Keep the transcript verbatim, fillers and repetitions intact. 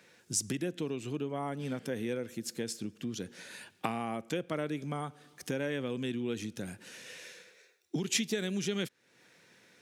Zbyde to rozhodování na té hierarchické struktuře. A to je paradigma, které je velmi důležité. Určitě nemůžeme